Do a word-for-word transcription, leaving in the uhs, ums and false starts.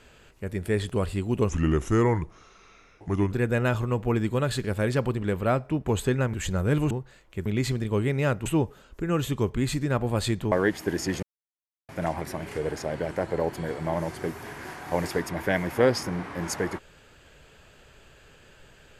για την θέση του αρχηγού των Φιλελευθέρων, με τον τριανταενάχρονο πολιτικό να ξεκαθαρίσει από την πλευρά του πως θέλει να μιλήσει με τους συναδέλφους του και μιλήσει με την οικογένειά του πριν οριστικοποιήσει την απόφασή του.